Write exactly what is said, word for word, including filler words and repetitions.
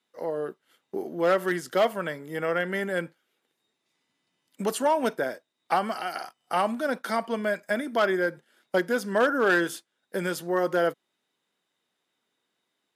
or whatever he's governing. You know what I mean? And what's wrong with that? I'm I, I'm gonna compliment anybody that, like, there's murderers in this world that have